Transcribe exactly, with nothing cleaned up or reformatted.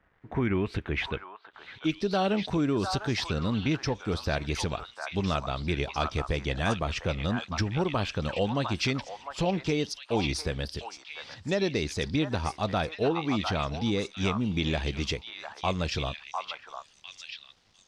Kuyruğu sıkıştı. İktidarın kuyruğu sıkıştığının birçok göstergesi var. Bunlardan biri A K P Genel Başkanı'nın Cumhurbaşkanı olmak için son kez oy istemesi. Neredeyse bir daha aday olmayacağım diye yemin billah edecek. Anlaşılan